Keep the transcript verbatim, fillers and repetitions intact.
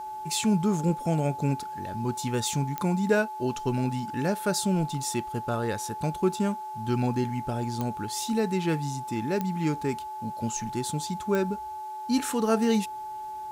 élections devront prendre en compte la motivation du candidat, autrement dit la façon dont il s'est préparé à cet entretien. Demandez-lui par exemple s'il a déjà visité la bibliothèque ou consulté son site web. Il faudra vérifier